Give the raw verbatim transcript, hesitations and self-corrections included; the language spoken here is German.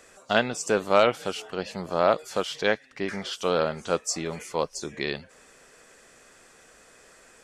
Eines der Wahlversprechen war, verstärkt gegen Steuerhinterziehung vorzugehen.